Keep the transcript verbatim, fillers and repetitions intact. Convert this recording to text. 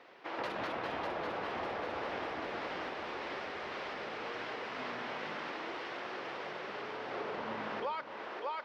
Block, block.